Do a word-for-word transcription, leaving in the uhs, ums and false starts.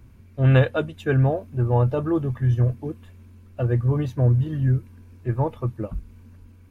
On est habituellement devant un tableau d'occlusion haute avec vomissement bilieux et ventre plat.